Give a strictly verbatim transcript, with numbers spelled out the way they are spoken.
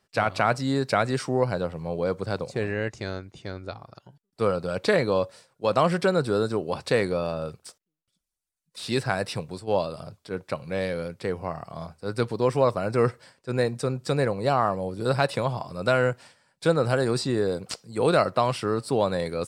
炸炸鸡炸鸡叔还叫什么，我也不太懂。确实挺挺早的。对对对，这个我当时真的觉得就哇，这个题材挺不错的，这整这个这块啊，就就不多说了，反正就是就那就就那种样嘛，我觉得还挺好的。但是真的，他这游戏有点当时做那个